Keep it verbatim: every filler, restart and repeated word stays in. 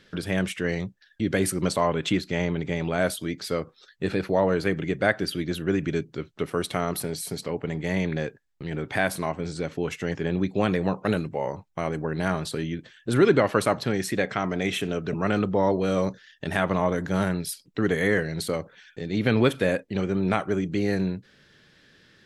his hamstring. He basically missed all the Chiefs game in the game last week. So if, if Waller is able to get back this week, this would really be the, the, the first time since since the opening game that, you know, the passing offense is at full strength. And in week one, they weren't running the ball while they were now. And so you, it's really about first opportunity to see that combination of them running the ball well and having all their guns through the air. And so, and even with that, you know, them not really being